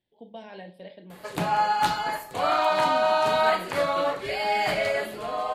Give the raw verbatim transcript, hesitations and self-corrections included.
كوبها على الفراخ المفرومه.